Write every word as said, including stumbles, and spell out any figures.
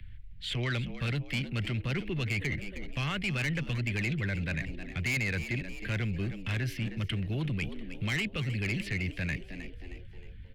சோளம், பருத்தி மற்றும் பருப்பு வகைகள் பாதி வறண்ட பகுதிகளில் வளர்ந்தன. அதே நேரத்தில் கரும்பு, அரிசி மற்றும் கோதுமை மழை பகுதிகளில் செழித்தன.